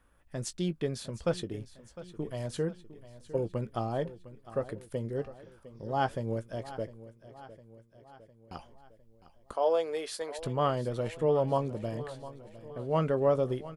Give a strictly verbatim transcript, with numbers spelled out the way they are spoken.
and steeped in simplicity, who answered, open-eyed, crooked-fingered, laughing with expect. Wow. Calling these things to mind as I stroll among the banks, I wonder whether the